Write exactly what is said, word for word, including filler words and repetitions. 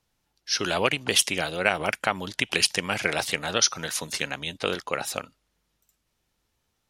Su labor investigadora abarca múltiples temas relacionados con el funcionamiento del corazón.